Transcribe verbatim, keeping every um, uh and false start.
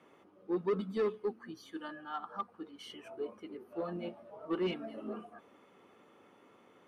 uburyo bwo kwishyurana hakoreshejwe telefone buremewe